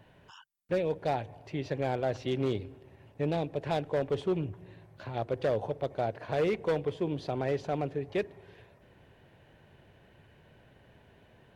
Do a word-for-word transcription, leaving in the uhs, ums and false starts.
ในโอกาสที่สง่าราศีนี้ในนามประธานกองประชุมข้าพเจ้าขอประกาศไขกองประชุมสมัยสามัญที่เจ็ด